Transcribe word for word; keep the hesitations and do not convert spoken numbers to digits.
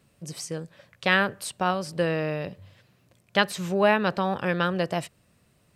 difficile. Quand tu passes de... Quand tu vois, mettons, un membre de ta famille